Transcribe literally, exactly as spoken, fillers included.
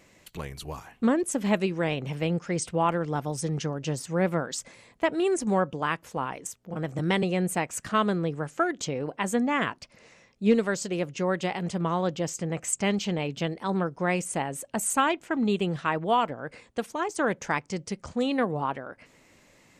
Explains why. Months of heavy rain have increased water levels in Georgia's rivers. That means more black flies, one of the many insects commonly referred to as a gnat. University of Georgia entomologist and extension agent Elmer Gray says, aside from needing high water, the flies are attracted to cleaner water.